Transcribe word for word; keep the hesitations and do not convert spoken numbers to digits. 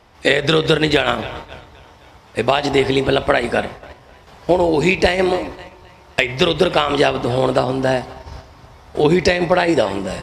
इधर उधर नहीं जाना, बाद देख ली पहला पढ़ाई कर। हुण उही टाइम इधर उधर कामयाब होने का हुंदा है, उही टाइम पढ़ाई का हुंदा है।